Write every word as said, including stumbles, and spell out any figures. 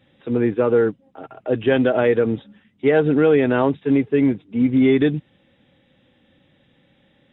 some of these other uh, agenda items. He hasn't really announced anything that's deviated